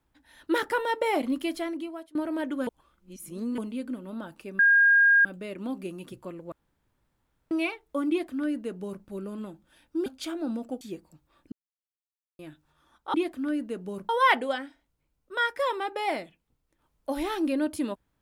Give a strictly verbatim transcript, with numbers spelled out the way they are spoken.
Maka maber nikech an gi wach moro madwa isin. Ondiegno nomake maber mogeng'e kik olwar. Ng'e ondiek noidhe bor polo no. Mi chamo moko tieko. Ondiek noidhe bor. Owadwa maka maber. Oyange notimo